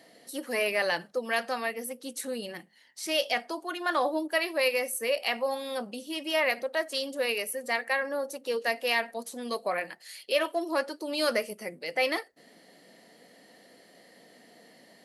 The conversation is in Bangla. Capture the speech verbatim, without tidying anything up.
কি হয়ে গেলাম, তোমরা তো আমার কাছে কিছুই না। সে এত পরিমাণ অহংকারী হয়ে গেছে এবং বিহেভিয়ার এতটা চেঞ্জ হয়ে গেছে, যার কারণে হচ্ছে কেউ তাকে আর পছন্দ করে না। এরকম হয়তো তুমিও দেখে থাকবে, তাই না?